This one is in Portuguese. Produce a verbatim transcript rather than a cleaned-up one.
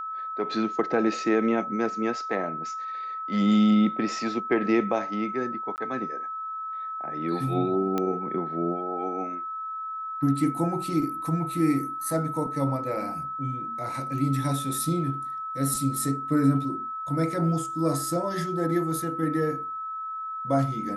Então eu preciso fortalecer a minha, minhas, minhas pernas. E preciso perder barriga de qualquer maneira. Aí eu sim. vou, eu vou. Porque como que, como que, sabe qual que é uma da, um, a, ra- a linha de raciocínio? É assim, você, por exemplo, como é que a musculação ajudaria você a perder barriga,